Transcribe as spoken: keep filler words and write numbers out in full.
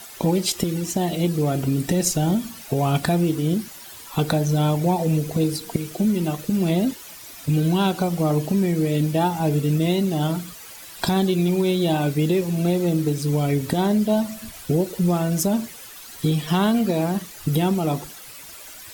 Owekitiinisa Edward Mutesa owa kabiri akazagwa omu kwezi kw'ikumi na kumwe mu mwaka gwa rukumi rwenda abiri n'ena kandi niwe yaabire omwebembezi wa Uganda w'okubanza ihanga ryamara